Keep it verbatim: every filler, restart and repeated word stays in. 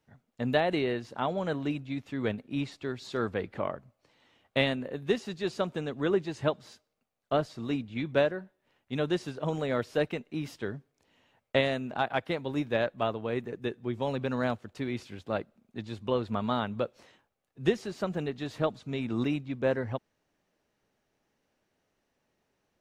And that is, I want to lead you through an Easter survey card. And this is just something that really just helps us lead you better. You know, this is only our second Easter. And I, I can't believe that, by the way, that, that we've only been around for two Easters. Like, it just blows my mind. But this is something that just helps me lead you better, help